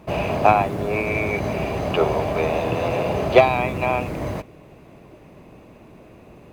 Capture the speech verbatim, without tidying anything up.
à, như trụ về giai nan